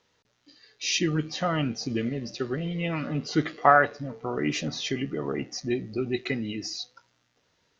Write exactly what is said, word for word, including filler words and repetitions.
She returned to the Mediterranean and took part in operations to liberate the Dodecanese.